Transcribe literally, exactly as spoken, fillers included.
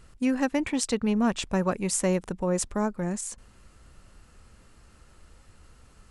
You have interested me much by what you say of the boy's progress.